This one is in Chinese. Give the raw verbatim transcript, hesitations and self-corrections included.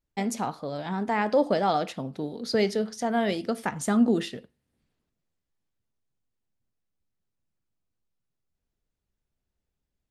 缘巧合，然后大家都回到了成都，所以就相当于一个返乡故事。